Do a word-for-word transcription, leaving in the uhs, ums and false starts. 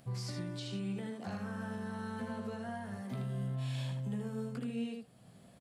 suci dan abadi negeri